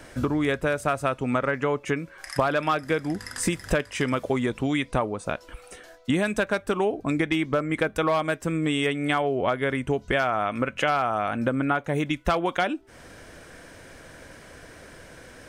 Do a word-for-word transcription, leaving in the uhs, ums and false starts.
ድሩ የተሳሳቱ መረጃዎችን ባለማገዱ ሲተች መቆየቱ ይታወሳል ይህን ተከትሎ እንግዲህ በሚቀጥለው አመትም የኛው አገር ኢትዮጵያ ምርጫ እንደምናካሄድ ይታወቃል